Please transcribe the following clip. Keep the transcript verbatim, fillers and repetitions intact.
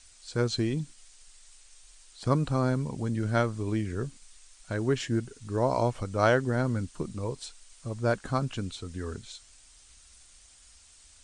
Says he, "Sometime when you have the leisure, I wish you'd draw off a diagram and footnotes of that conscience of yours."